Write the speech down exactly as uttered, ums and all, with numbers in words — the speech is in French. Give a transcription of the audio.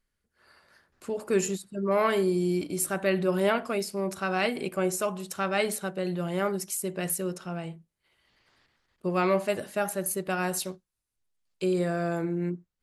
pour que justement ils, ils se rappellent de rien quand ils sont au travail et quand ils sortent du travail, ils se rappellent de rien de ce qui s'est passé au travail. Pour vraiment fait- faire cette séparation. Et, euh,